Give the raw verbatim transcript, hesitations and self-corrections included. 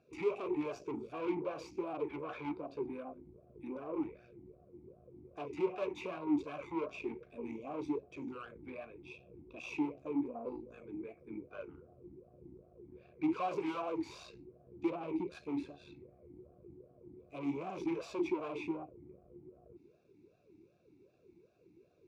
taking this the very best day to give a keeper to them, you know? And take that challenge, that hardship, and they use it to their advantage, to shape them, to mold them, and make them better. Because he likes to make excuses. And he has this situation